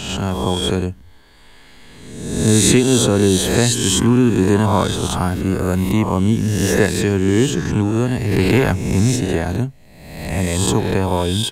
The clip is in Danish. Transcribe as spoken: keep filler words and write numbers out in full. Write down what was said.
og fortsatte. Sindet således fast besluttet ved denne højst fortræffelige og den Brahmin i stand til at løse knuderne her inde i sit hjerte. Han antog der rollens